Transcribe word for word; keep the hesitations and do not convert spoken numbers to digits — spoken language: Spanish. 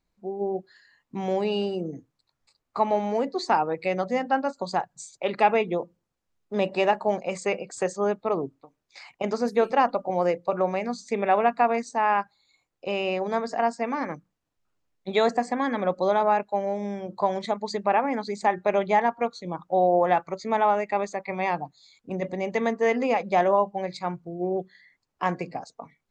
uh, muy, como muy, tú sabes, que no tiene tantas cosas, el cabello me queda con ese exceso de producto. Entonces yo trato como de, por lo menos, si me lavo la cabeza eh, una vez a la semana, yo esta semana me lo puedo lavar con un, con un champú sin parabenos y sal, pero ya la próxima o la próxima lavada de cabeza que me haga, independientemente del día, ya lo hago con el champú anticaspa.